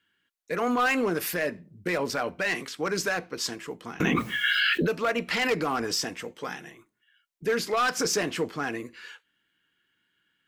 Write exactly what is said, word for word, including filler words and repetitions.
They don't mind when the Fed bails out banks. What is that but central planning? The bloody Pentagon is central planning. There's lots of central planning.